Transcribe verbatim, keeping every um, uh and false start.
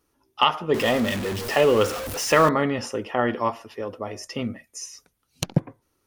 After the game ended, Taylor was ceremoniously carried off the field by his teammates.